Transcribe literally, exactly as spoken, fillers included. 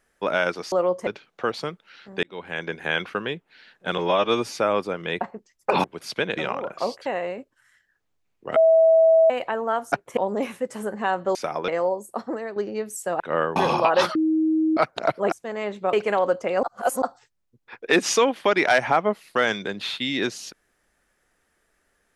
as a little salad person. They go hand in hand for me. And a lot of the salads I make with spinach, to be Oh, honest. okay. Right. I I love salad only if it doesn't have the Salad tails on their leaves. So I or do a lot of like spinach, but taking all the tails off. it's so funny. I have a friend and she is